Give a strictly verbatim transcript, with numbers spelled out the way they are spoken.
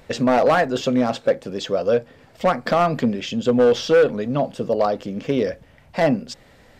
Despite like the sunny aspect of this weather, flat calm conditions are most certainly not to the liking here. Hence,